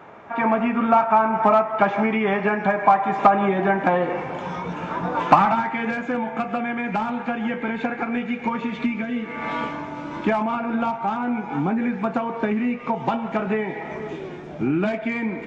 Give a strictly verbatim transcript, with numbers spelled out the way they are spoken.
के मजीदुल्लाह खान फरत कश्मीरी एजेंट है, पाकिस्तानी एजेंट है। पाड़ा के जैसे मुकदमे में डालकर ये प्रेशर करने की कोशिश की गई कि अमानुल्लाह खान मजलिस बचाओ तहरीक को बंद कर दें, लेकिन